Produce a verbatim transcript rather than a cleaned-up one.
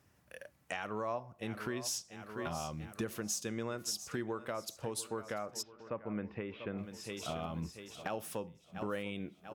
Adderall increase, Adderall, um, Adderall, different stimulants, different pre-workouts, post-workouts, supplementation, um, alpha brain